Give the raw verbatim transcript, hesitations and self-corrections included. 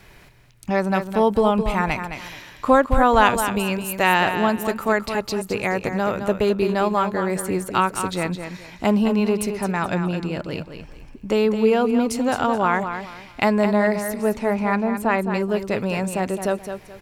I was in a full-blown panic. panic. Cord prolapse means that once the cord touches the air, the, no, the baby no longer receives oxygen, and he needed to come out immediately. They wheeled me to the O R, and the nurse, with her hand inside me, looked at me and said, "It's okay.